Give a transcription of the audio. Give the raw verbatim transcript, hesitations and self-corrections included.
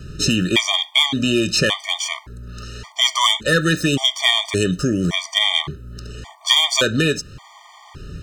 team is an N B A championship. He's doing everything he can to improve his game. James admits